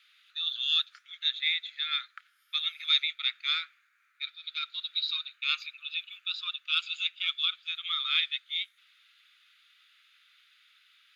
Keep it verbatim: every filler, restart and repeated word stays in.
Deus outro, muita gente já falando que vai vir pra cá. Quero convidar todo o pessoal de Cáceres, inclusive tinha um pessoal de Cáceres aqui agora, fizeram uma live aqui.